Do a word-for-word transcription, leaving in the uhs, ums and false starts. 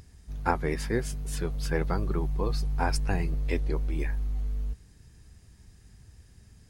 A veces se observan grupos hasta en Etiopía.